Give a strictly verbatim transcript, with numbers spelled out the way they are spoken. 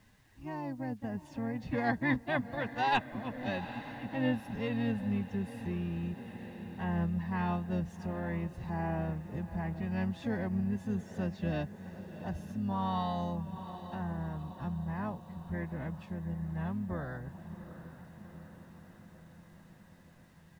Yeah, I read that story too. I remember that one. And it's, it is neat to see um, how those stories have impacted. And I'm sure, I mean, this is such a, a small um, amount compared to, I'm sure, the number